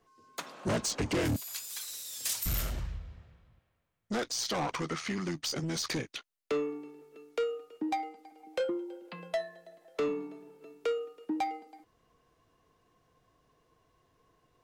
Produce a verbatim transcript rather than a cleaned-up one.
Let's begin. Let's start with a few loops in this kit.